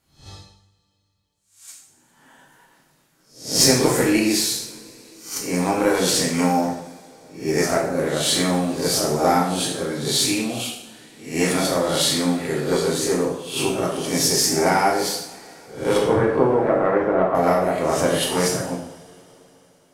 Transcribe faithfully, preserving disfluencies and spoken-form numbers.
Siento feliz en nombre del Señor y de esta congregación, te saludamos y te bendecimos, y es nuestra oración que el Dios del cielo supla tus necesidades, pero sobre todo que a través de la palabra que va a ser expuesta con